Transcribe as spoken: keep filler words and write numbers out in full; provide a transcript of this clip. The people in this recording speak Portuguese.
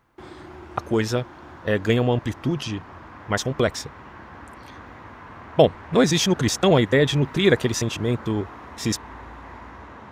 a coisa é, ganha uma amplitude mais complexa. Bom, não existe no cristão a ideia de nutrir aquele sentimento que se